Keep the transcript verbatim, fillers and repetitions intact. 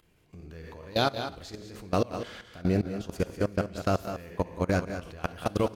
de Corea, el presidente fundador también de la Asociación de Amistad con Corea, Alejandro